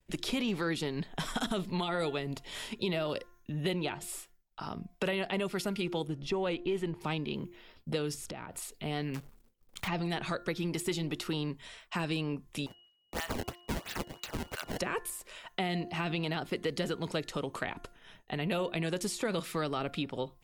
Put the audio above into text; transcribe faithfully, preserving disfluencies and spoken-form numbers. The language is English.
the kiddie version of Morrowind, you know, then yes. Um, but I, I know for some people, the joy is in finding those stats and having that heartbreaking decision between having the stats and having an outfit that doesn't look like total crap. And I know I know that's a struggle for a lot of people.